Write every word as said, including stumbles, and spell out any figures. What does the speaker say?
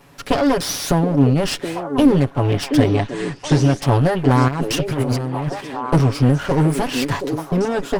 ale są również inne pomieszczenia przeznaczone dla przeprowadzania różnych warsztatów. I mamy przed